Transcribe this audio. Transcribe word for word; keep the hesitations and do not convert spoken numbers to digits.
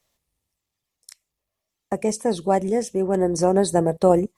Aquestes guatlles viuen en zones de matoll